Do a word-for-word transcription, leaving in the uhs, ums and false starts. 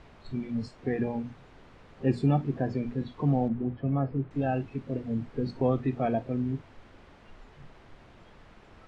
Sí, pero es una aplicación que es como mucho más social que, por ejemplo, Spotify, Apple Music.